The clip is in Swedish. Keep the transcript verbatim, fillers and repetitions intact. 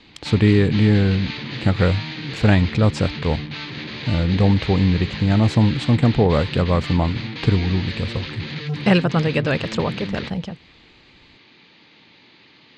Så det, det är ju kanske förenklat sätt då. De två inriktningarna som, som kan påverka varför man tror olika saker. Eller för att man tycker att det verkar tråkigt helt enkelt.